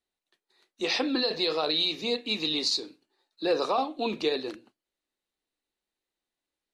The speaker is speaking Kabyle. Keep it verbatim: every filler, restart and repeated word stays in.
Iḥemmel ad iɣer Yidir idlisen, ladɣa ungalen.